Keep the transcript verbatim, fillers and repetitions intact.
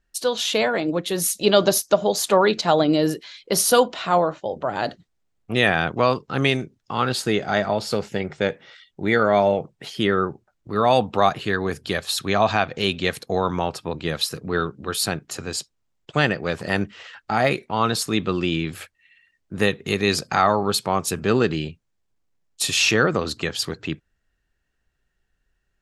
still sharing, which is, you know, this, the whole storytelling is, is so powerful, Brad. Yeah. Well, I mean, honestly, I also think that we are all here. We're all brought here with gifts. We all have a gift or multiple gifts that we're, we're sent to this planet with. And I honestly believe that it is our responsibility to share those gifts with people.